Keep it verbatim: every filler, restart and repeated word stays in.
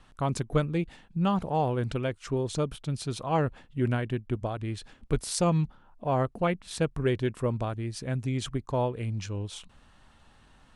Consequently, not all intellectual substances are united to bodies, but some are quite separated from bodies, and these we call angels.